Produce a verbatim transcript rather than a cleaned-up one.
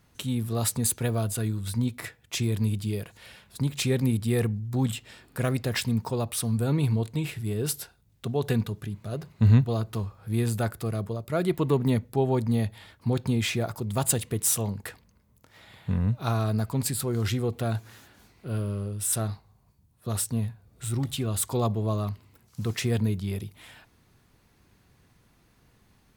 vlastne sprevádzajú vznik čiernych dier. Vznik čiernych dier buď gravitačným kolapsom veľmi hmotných hviezd, to bol tento prípad. Uh-huh. Bola to hviezda, ktorá bola pravdepodobne pôvodne hmotnejšia ako dvadsaťpäť slnk. Uh-huh. A na konci svojho života e, sa vlastne zrútila, skolabovala do čiernej diery.